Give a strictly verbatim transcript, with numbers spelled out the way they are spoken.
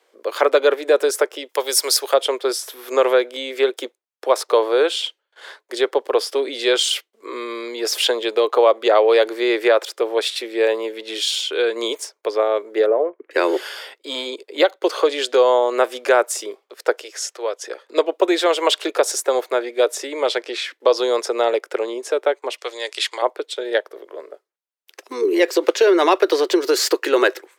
Hardangervidda to jest taki, powiedzmy słuchaczom, to jest w Norwegii wielki płaskowyż, gdzie po prostu idziesz, jest wszędzie dookoła biało, jak wieje wiatr, to właściwie nie widzisz nic poza bielą. Biało. I jak podchodzisz do nawigacji w takich sytuacjach? No bo podejrzewam, że masz kilka systemów nawigacji, masz jakieś bazujące na elektronice, tak? Masz pewnie jakieś mapy, czy jak to wygląda? Jak zobaczyłem na mapę, to zobaczyłem, że to jest sto kilometrów.